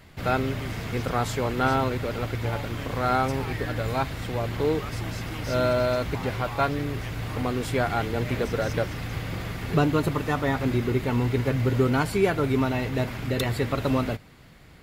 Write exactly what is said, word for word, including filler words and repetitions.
Kejahatan internasional itu adalah kejahatan perang, itu adalah suatu uh, kejahatan kemanusiaan yang tidak beradab. Bantuan seperti apa yang akan diberikan? Mungkin kan berdonasi atau gimana dari hasil pertemuan tadi?